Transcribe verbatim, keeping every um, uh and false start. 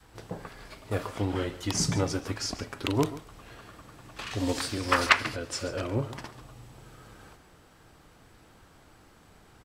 Jak funguje tisk na Z X Spectru pomocí ovladače P C L.